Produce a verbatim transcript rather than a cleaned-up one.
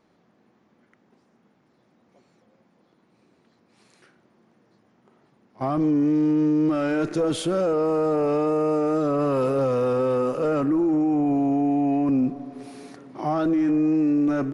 عَمَّ يَتَسَاءَلُونَ عَنِ النَّبَإِ